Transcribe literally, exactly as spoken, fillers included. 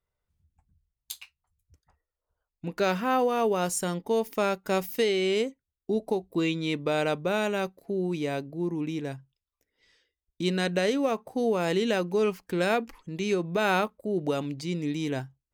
Mkahawa wa Sankofa Cafe uko kwenye barabara kuu ya Gurulila. Inadaiwa kuwa Lila Golf Club ndiyo bar kubwa mjini Lila.